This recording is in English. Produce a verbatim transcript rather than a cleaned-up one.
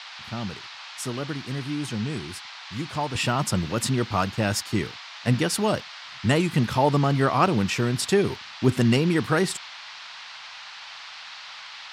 Comedy, celebrity interviews, or news, you call the shots on what's in your podcast queue. And guess what? Now you can call them on your auto insurance too with the Name Your Price